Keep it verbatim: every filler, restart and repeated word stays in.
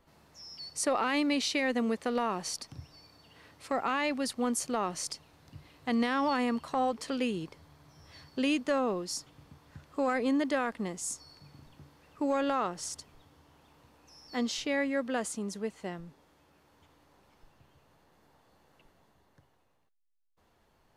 so I may share them with the lost. For I was once lost, and now I am called to lead. Lead those who are in the darkness, who are lost, and share your blessings with them.